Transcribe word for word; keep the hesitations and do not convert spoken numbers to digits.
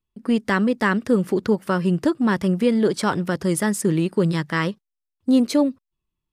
Quy tám mươi tám thường phụ thuộc vào hình thức mà thành viên lựa chọn và thời gian xử lý của nhà cái. Nhìn chung,